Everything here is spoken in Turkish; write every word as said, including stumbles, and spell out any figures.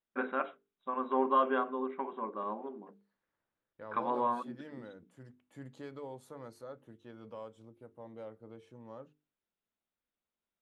eser. Sonra Zor Dağ bir anda olur, çok Zor Dağ, anladın mı? Ya Kapalı valla bir şey alanı. diyeyim mi? Türk, Türkiye'de olsa mesela Türkiye'de dağcılık yapan bir arkadaşım var.